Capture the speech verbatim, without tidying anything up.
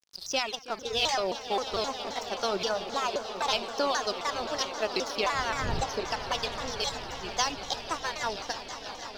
Inizialico video foto laboratorio live para esto adoptamos una estrategia de campaña de publicidad esta pauta.